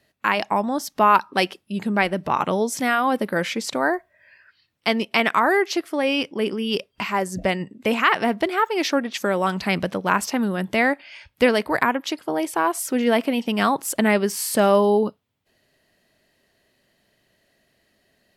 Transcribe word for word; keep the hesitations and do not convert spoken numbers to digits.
I almost bought, like, you can buy the bottles now at the grocery store. And the, and our Chick-fil-A lately has been, they have, have been having a shortage for a long time. But the last time we went there, they're like, we're out of Chick-fil-A sauce. Would you like anything else? And I was so